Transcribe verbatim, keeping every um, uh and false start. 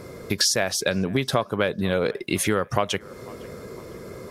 success. And we talk about, you know, if you're a project